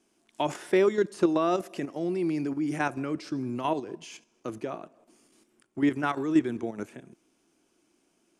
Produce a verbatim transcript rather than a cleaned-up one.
Our failure to love can only mean that we have no true knowledge of God. We have not really been born of him.